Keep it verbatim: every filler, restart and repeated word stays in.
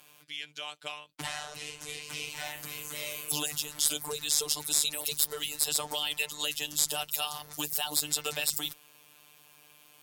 Albion dot com. Legends, the greatest social casino experience has arrived at Legends dot com with thousands of the best free